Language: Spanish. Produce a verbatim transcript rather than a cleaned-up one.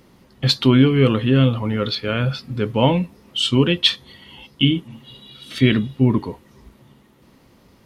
Estudió biología en las universidades de Bonn, Zúrich y Friburgo.